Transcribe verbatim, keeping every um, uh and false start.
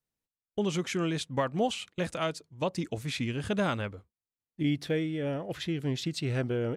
Onderzoeksjournalist Bart Mos legt uit wat die officieren gedaan hebben. Die twee uh, officieren van justitie hebben